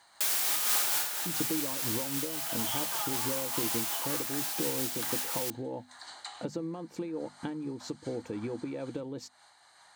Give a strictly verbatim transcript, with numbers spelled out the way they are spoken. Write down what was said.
To be like Rhonda and help preserve these incredible stories of the Cold War, as a monthly or annual supporter, you'll be able to listen